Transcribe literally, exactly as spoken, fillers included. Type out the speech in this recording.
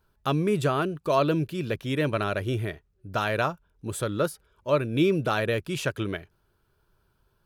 امّی جان کالم کی لکیریں بنا رہی ہیں دائرہ، مثلث اور نیم دائرہ کی شکل میں۔